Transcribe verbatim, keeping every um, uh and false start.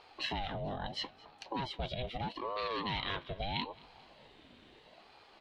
Trial words. This was introduced after that.